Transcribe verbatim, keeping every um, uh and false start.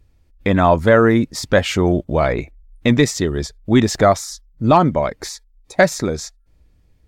in our very special way. In this series, we discuss Lime bikes, Teslas,